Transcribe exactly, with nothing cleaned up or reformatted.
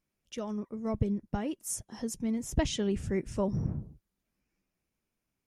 John Robin Bates has been especially fruitful.